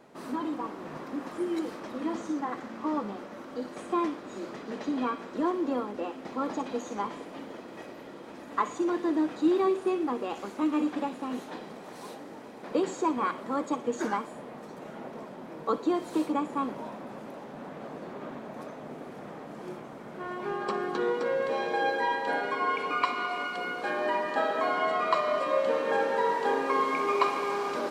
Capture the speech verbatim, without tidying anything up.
乗り場に普通広島方面いちさんき行きがよんびょうで到着します。足元の黄色い線までお下がりください。列車が到着します。お気をつけください。